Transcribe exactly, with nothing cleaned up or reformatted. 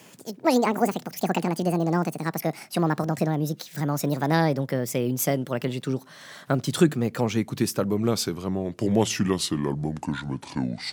Moi, j'ai un gros affect pour tout ce qui est rock alternatif des années quatre-vingt-dix, et cetera. Parce que sûrement ma porte d'entrée dans la musique, vraiment, c'est Nirvana, et donc euh, c'est une scène pour laquelle j'ai toujours un petit truc. Mais quand j'ai écouté cet album-là, c'est vraiment... Pour moi, celui-là, c'est l'album que je mettrais au